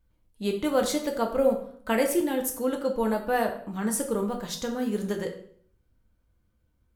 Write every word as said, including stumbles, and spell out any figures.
எட்டு வருஷத்துக்கு அப்புறம் கடைசி நாள் ஸ்கூலுக்கு போனப்ப மனசுக்கு ரொம்ப கஷ்டமா இருந்தது.